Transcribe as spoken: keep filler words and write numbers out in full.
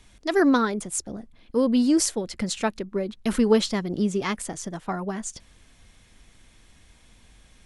Never mind, said Spilett. It will be useful to construct a bridge if we wish to have an easy access to the far west.